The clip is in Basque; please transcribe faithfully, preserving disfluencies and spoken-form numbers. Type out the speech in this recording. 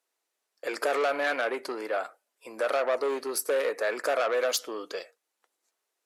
Elkarlanean aritu dira, indarrak batu dituzte eta elkar aberastu dute.